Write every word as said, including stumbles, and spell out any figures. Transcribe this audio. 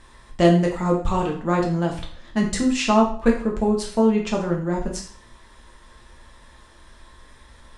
Then the crowd parted right and left, and two sharp, quick reports followed each other in rapids.